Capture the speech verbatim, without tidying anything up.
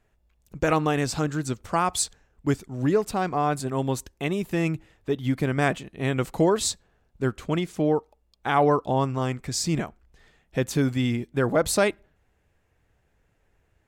BetOnline has hundreds of props with real-time odds and almost anything that you can imagine. And of course, their twenty-four hour online casino. Head to the their website,